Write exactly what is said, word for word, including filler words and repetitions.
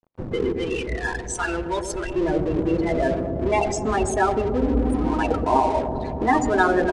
the, the uh, Simon Wilson, you know, they, they had a next to myself, including someone I called. And that's when I was